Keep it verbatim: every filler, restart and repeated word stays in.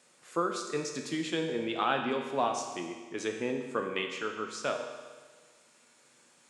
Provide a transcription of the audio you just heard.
First institution in the ideal philosophy is a hint from nature herself.